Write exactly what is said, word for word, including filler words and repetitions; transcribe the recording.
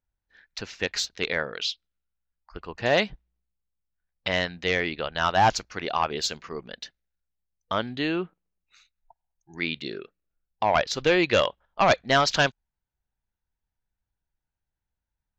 to fix the errors. Click OK. And there you go. Now that's a pretty obvious improvement. Undo, redo. All right, so there you go. All right, now it's time